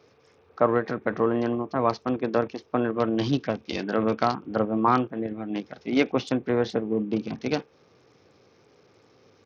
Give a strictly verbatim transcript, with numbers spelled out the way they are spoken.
Carburettor petrol engine में होता है। वाष्पन की दर किस पर निर्भर नहीं करती है? द्रव्य का द्रव्यमान पर निर्भर नहीं करती। ये question previous year group D का, ठीक है।